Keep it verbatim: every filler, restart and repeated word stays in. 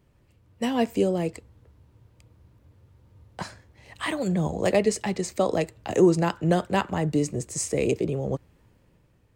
now I feel like, I don't know. Like, I just, I just felt like it was not, not, not my business to say if anyone was.